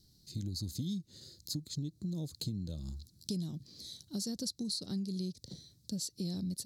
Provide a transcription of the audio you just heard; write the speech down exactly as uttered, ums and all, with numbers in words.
Philosophie zugeschnitten auf Kinder. Genau. Also er hat das Buch so angelegt, dass er mit